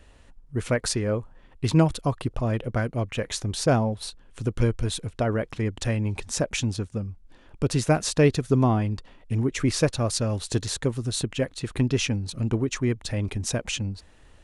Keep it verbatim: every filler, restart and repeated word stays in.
Reflexio is not occupied about objects themselves for the purpose of directly obtaining conceptions of them, but is that state of the mind in which we set ourselves to discover the subjective conditions under which we obtain conceptions.